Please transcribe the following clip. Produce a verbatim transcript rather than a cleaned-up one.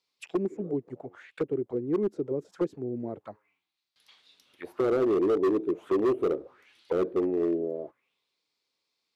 субботнику, который планируется двадцать восьмого марта. Из Тарании много выпившего мусора, поэтому